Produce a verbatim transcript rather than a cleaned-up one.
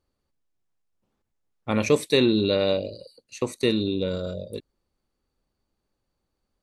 انا شفت ال شفت ال